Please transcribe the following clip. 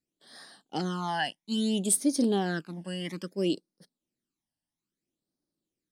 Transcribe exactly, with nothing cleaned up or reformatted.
А, и действительно, как бы это такой